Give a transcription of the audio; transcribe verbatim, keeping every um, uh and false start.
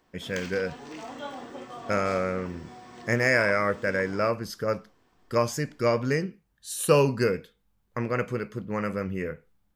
So the um, an A I art that I love is called Gossip Goblin. So good. I'm gonna put put one of them here.